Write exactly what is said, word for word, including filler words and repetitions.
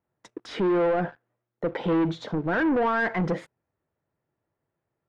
to the page to learn more and to